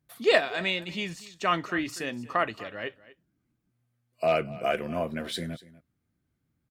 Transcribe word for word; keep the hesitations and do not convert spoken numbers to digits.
Yeah, I mean, he's John Kreese in Karate Kid, right? Uh, I don't know. I've never seen it.